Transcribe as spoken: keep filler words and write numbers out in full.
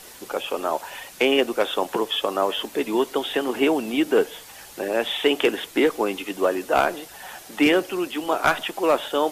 educacional em educação profissional e superior estão sendo reunidas, né, sem que eles percam a individualidade, dentro de uma articulação